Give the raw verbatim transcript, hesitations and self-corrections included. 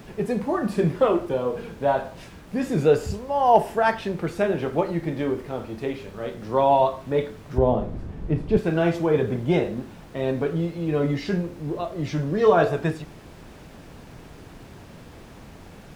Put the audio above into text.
It's important to note, though, that this is a small fraction percentage of what you can do with computation, right? Draw, make drawings. It's just a nice way to begin, and but you you know you shouldn't uh, you should realize that this